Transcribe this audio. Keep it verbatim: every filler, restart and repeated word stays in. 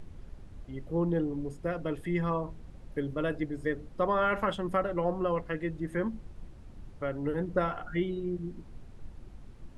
يكون المستقبل فيها في البلد دي بالذات. طبعا عارف عشان فرق العملة والحاجات دي، فاهم؟ فإن أنت أي